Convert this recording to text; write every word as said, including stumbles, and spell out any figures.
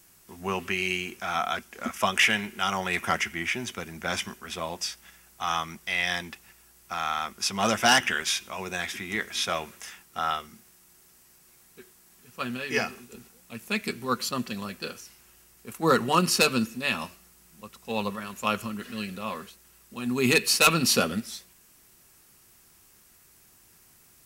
will be uh, a, a function not only of contributions but investment results um, and uh, some other factors over the next few years. So, um, if I may, yeah. I think it works something like this. If we're at one seventh now, let's call it around five hundred million dollars. When we hit seven sevenths,